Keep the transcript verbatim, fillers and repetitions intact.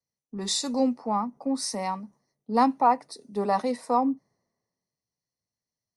Le second point concerne l'impact de la réforme